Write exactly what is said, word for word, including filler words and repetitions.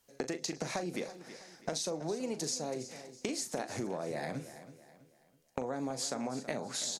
addicted behaviour. And so we need to say, is that who I am? Or am I someone else?